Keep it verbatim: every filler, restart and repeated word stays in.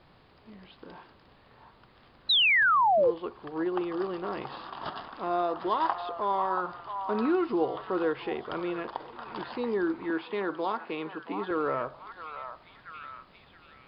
Here's the... Those look really, really nice. Uh, blocks are unusual for their shape. I mean, it, you've seen your, your standard block games, but these are uh,